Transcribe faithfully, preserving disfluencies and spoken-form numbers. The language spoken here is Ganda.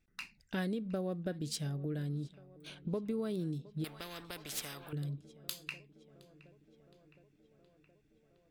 Ani bba wa Bobby Kyagulanyi? Bobi Wine ye bba wa Bobby Kyagulanyi.